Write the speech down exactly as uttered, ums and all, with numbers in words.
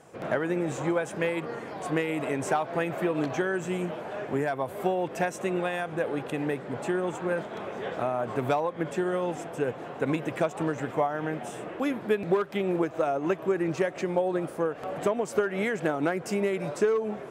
Everything is U S made. It's made in South Plainfield, New Jersey. We have a full testing lab that we can make materials with, uh, develop materials to, to meet the customer's requirements. We've been working with uh, liquid injection molding for, it's almost thirty years now, nineteen eighty-two.